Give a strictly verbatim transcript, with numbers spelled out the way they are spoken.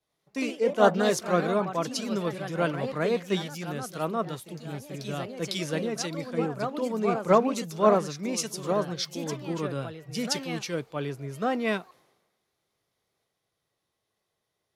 Ты– это одна из программ партийного федерального проекта «Единая страна. Доступная среда». Такие занятия Михаил Диктованный проводит два раза в месяц в разных школах города. Дети получают полезные знания,